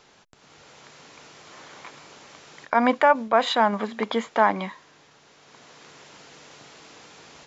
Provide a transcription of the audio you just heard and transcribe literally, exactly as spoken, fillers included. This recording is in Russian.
amitabh bachchan в узбекистане